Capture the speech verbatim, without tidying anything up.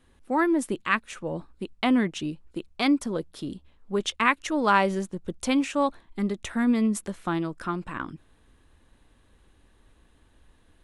Form is the actual, the energy, the entelechy, which actualizes the potential and determines the final compound.